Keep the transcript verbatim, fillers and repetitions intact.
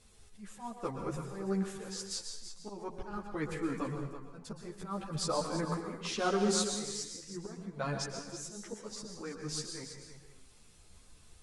He fought them with flailing fists, clove a pathway through them, until he found himself in a great shadowy space that he recognized as the central assembly of the city.